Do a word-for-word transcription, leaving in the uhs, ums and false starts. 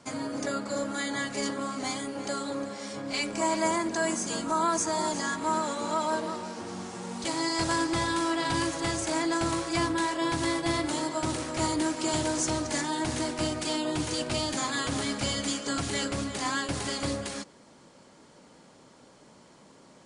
Como en aquel momento en que lento hicimos el amor. Llévame ahora hasta el cielo y amárrame de nuevo, que no quiero soltarte, que quiero en ti quedarme, que evito preguntarte.